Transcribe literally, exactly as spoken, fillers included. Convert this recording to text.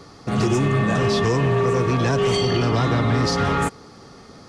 La sombra dilata por la vaga mesa.